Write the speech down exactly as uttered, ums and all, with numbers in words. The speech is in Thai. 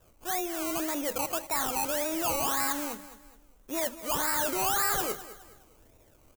พรุ่งนี้มันมันหยุดราชการแล้วหรือยังหยุดยาวด้วย